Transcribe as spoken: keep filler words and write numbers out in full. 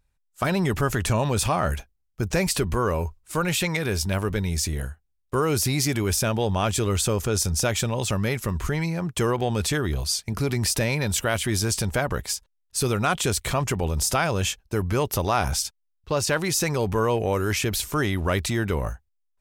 Finding your perfect home was hard, but thanks to Burrow, furnishing it has never been easier. Burrow's easy-to-assemble modular sofas and sectionals are made from premium, durable materials, including stain and scratch-resistant fabrics. So they're not just comfortable and stylish, they're built to last. Plus, every single Burrow order ships free right to your door.